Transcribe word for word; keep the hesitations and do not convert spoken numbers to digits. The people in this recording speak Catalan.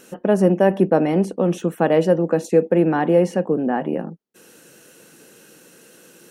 Presenta equipaments on s'ofereix educació primària i secundària.